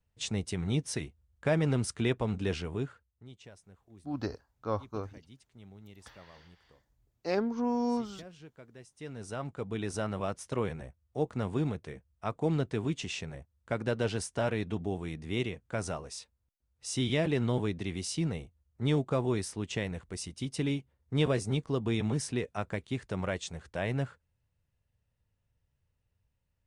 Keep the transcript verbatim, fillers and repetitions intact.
темницей, каменным склепом для живых, нечастных узников, и подходить к нему не рисковал никто. Сейчас же, когда стены замка были заново отстроены, окна вымыты, а комнаты вычищены, когда даже старые дубовые двери, казалось, сияли новой древесиной, ни у кого из случайных посетителей не возникло бы и мысли о каких-то мрачных тайнах,